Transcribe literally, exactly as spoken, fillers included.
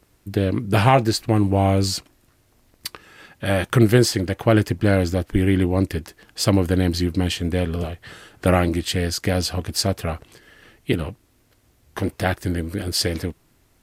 The, the hardest one was uh, convincing the quality players that we really wanted. Some of the names you've mentioned there, like the Rangit, Chase, Gazhawk, et cetera. You know, contacting them and saying to